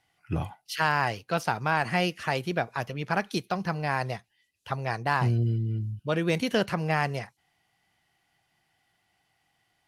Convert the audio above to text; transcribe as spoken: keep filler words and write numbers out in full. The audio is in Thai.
เหรอใช่ก็สามารถให้ใครที่แบบอาจจะมีภารกิจต้องทำงานเนี่ยทำงานได้บริเวณที่เธอทำงานเนี่ย